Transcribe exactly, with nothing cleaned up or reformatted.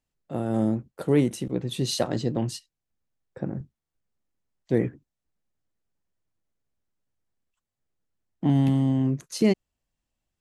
嗯、呃 creative 的去想一些东西，可能对。嗯，建